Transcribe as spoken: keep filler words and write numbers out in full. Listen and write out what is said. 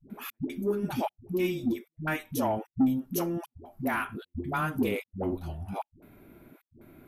喺觀塘基業街撞見中學隔離班嘅舊同學